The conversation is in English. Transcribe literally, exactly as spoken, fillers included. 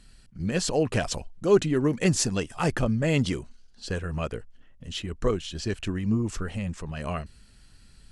"Miss Oldcastle, go to your room instantly, I command you," said her mother, and she approached as if to remove her hand from my arm.